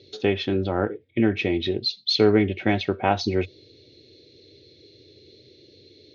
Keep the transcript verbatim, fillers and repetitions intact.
stations are interchanges, serving to transfer passengers